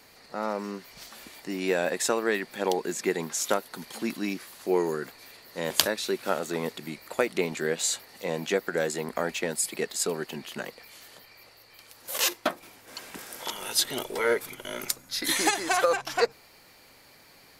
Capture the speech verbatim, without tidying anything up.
Um, the uh, accelerator pedal is getting stuck completely forward, and it's actually causing it to be quite dangerous and jeopardizing our chance to get to Silverton tonight. Oh, that's gonna work, man. Jeez, okay.